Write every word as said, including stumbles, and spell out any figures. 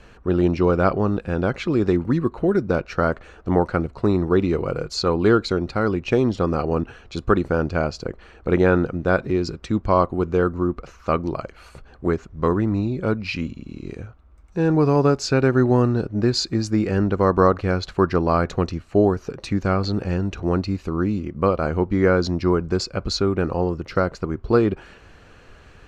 Really enjoy that one. And actually, they re-recorded that track, the more kind of clean radio edit. So lyrics are entirely changed on that one, which is pretty fantastic. But again, that is Tupac with their group Thug Life with Bury Me a G. And with all that said, everyone, this is the end of our broadcast for July twenty-fourth, two thousand twenty-three. But I hope you guys enjoyed this episode and all of the tracks that we played.